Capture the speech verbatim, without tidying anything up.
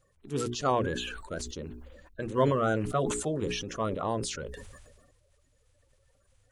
It was a childish question, and Romoran felt foolish in trying to answer it.